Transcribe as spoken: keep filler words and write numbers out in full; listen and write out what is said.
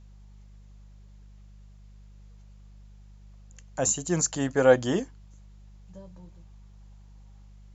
осетинские пироги